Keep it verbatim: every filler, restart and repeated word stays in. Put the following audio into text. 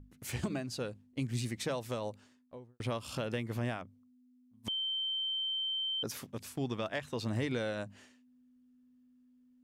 veel mensen, inclusief ik zelf wel, over zag uh, denken van ja, het, het voelde wel echt als een hele